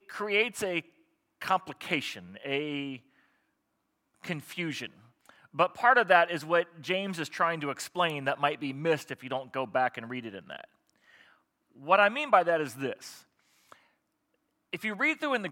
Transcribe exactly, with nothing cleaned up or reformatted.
creates a complication, a confusion. But part of that is what James is trying to explain that might be missed if you don't go back and read it in that. What I mean by that is this. If you read through in the